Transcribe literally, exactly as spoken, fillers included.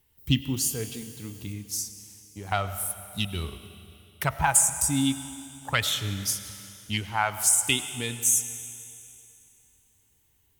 people surging through gates. You have, you know, capacity questions. You have statements.